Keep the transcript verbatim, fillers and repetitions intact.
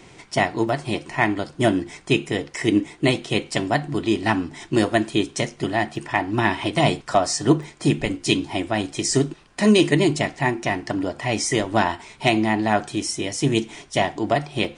จากอุบัติเหตุทางรถยนต์ที่เกิดขึ้นในเขตจังหวัดบุรีรัมย์เมื่อวันที่เจ็ดตุลาที่ผ่านมาให้ได้ข้อสรุปที่เป็นจริงให้ไวที่สุดทั้งนี้ก็เนื่องจากทางการตำรวจไทยเชื่อว่าแรงงานลาวที่เสียชีวิตจากอุบัติเหตุ